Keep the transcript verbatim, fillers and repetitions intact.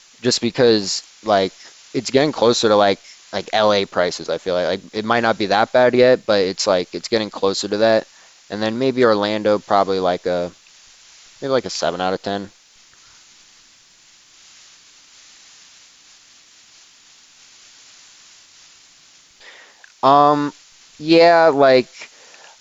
just because like it's getting closer to like like L A prices. I feel like like it might not be that bad yet, but it's like it's getting closer to that. And then maybe Orlando, probably like a maybe like a seven out of ten. Um, yeah, like